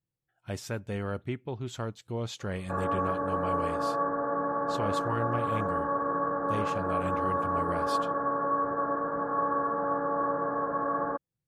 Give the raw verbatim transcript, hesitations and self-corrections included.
I said, "They are a people whose hearts go astray, and they do not know my ways." So I swore in my anger, "They shall not enter into my rest."